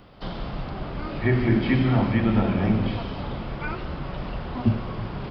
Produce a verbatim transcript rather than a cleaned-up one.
refletido na vida da gente.